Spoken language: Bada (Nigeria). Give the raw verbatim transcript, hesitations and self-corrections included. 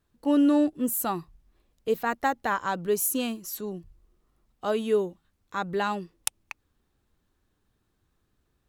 Kunu nsan efatataa ablesien su oyo ablaon.